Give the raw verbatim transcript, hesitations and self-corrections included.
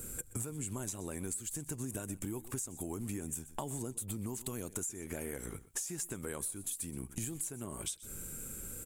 Vamos mais além na sustentabilidade e preocupação com o ambiente ao volante do novo Toyota C H R. Se esse também é o seu destino, junte-se a nós.